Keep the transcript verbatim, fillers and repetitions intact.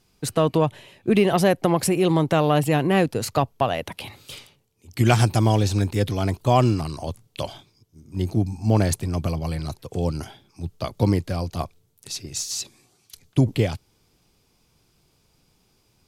valmistautua ydinaseettomaksi ilman tällaisia näytöskappaleitakin. Kyllähän tämä oli semmoinen tietynlainen kannanotto, niin kuin monesti Nobel-valinnat on, mutta komitealta siis tukea